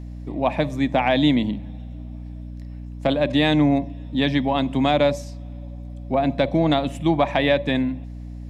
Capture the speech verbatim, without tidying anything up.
وحفظ تعاليمه. فالأديان يجب أن تمارس وأن تكون أسلوب حياة